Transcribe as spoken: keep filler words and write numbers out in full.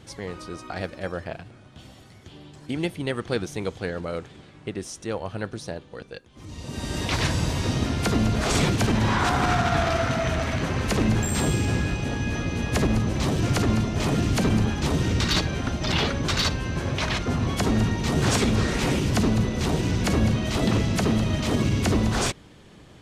experiences I have ever had. Even if you never play the single player mode, it is still one hundred percent worth it.